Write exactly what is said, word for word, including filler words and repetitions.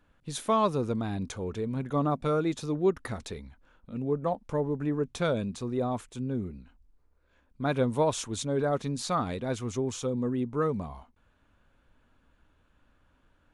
His father, the man told him, had gone up early to the wood-cutting, and would not probably return till the afternoon. Madame Voss was no doubt inside, as was also Marie Bromar.